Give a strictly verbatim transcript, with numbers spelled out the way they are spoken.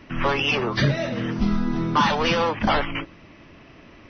for you. My wheels are